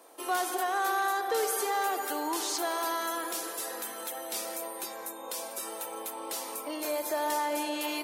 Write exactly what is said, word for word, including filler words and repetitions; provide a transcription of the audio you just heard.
Возрадуйся, душа, лето и